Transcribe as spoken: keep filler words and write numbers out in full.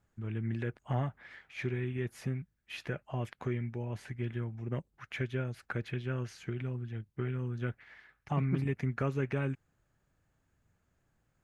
Böyle millet aha şuraya geçsin işte altcoin boğası geliyor buradan uçacağız kaçacağız şöyle olacak böyle olacak. Tam milletin gaza gel